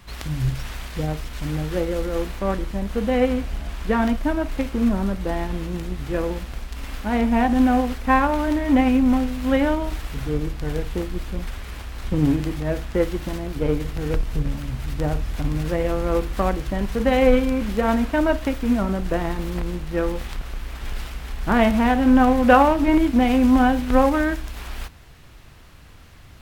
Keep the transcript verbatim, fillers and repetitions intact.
Just on the railroad forty cents a day, Johnny come a-picking on a banjo. I had an old cow and her name was Lil. I gave her a physical. She needed that physical and gave her a pill. Just on the railroad forty cents a day, Johnny come a-picking on a banjo. I had an old dog and his name was Rover.